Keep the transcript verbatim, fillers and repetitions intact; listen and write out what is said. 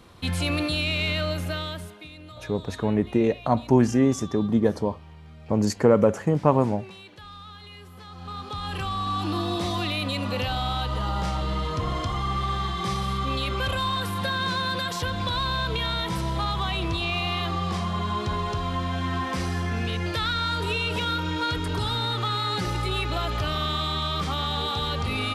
Tu vois, parce qu'on était imposé, c'était obligatoire. Tandis que la batterie, pas vraiment.